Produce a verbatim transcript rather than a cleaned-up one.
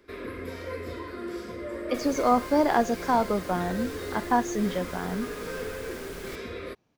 It was offered as a cargo van, a passenger van.